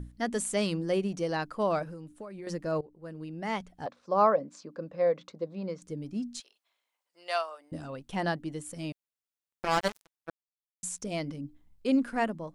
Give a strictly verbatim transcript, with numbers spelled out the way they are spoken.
Not the same Lady Delacour whom four years ago when we met at Florence you compared to the Venus de Medici. No, no, it cannot be the same. Standing. Incredible.